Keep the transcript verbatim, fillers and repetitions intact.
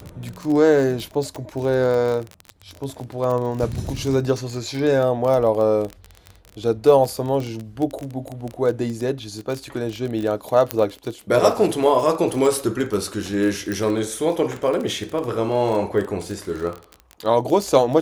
Du coup, ouais, je pense qu'on pourrait... euh, je pense qu'on pourrait... On a beaucoup de choses à dire sur ce sujet, hein. Moi, alors... euh, j'adore en ce moment, je joue beaucoup, beaucoup, beaucoup à DayZ. Je sais pas si tu connais le jeu, mais il est incroyable. Faudra que je- peut-être je Bah pourrais... raconte-moi, raconte-moi s'il te plaît, parce que j'ai, j'en ai souvent entendu parler, mais je sais pas vraiment en quoi il consiste le jeu. Alors, en gros, c'est en- moi,